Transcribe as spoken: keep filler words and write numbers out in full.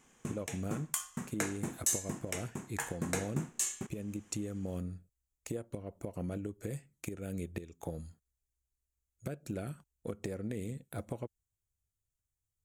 lok man ki apoka apoka i kom mon pien gitye mon ki apoka apoka malube ki rangi del kom. Batla otero ni apoka